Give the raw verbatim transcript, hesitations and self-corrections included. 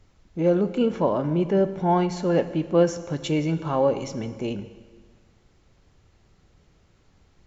We are looking for a middle point so that people's purchasing power is maintained.